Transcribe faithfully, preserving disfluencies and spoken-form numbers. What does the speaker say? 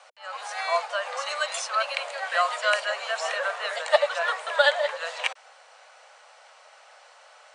altı ay yüksek etkisi var. Bir altı ayda giderse herhalde evlenecekler.